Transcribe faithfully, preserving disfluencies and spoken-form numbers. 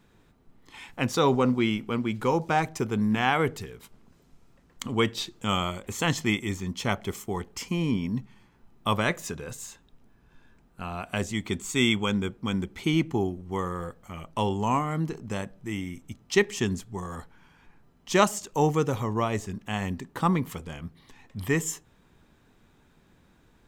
And so when we when we go back to the narrative, which uh, essentially is in chapter fourteen of Exodus, uh, as you could see, when the when the people were uh, alarmed that the Egyptians were just over the horizon and coming for them, this